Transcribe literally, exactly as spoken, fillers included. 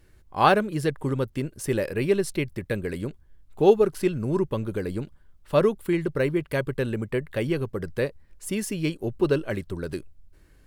RMZ குழுமத்தின் சில real estate திட்டங்களையும், கோஒர்க்ஸில் நூறு பங்குகளையும் ஃபரூக்ஃபீல்ட் பிரைவேட் கேப்பிடல் லிமிடெட் கையகப்படுத்த சிசிஐ ஒப்புதல் அளித்துள்ளது.